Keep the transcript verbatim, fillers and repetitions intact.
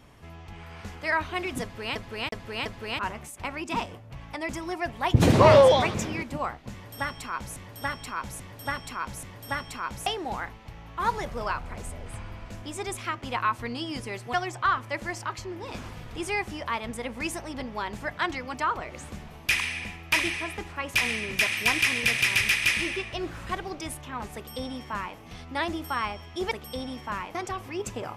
There are hundreds of brand, brand, brand, brand products every day, and they're delivered like oh. right to your door. Laptops, laptops, laptops, laptops, and more, all at blowout prices. Visa is happy to offer new users one dollar off their first auction win. These are a few items that have recently been won for under one dollar. And because the price only moves up one penny at a time, you get incredible discounts like eighty-five, ninety-five, even like eighty-five percent off retail.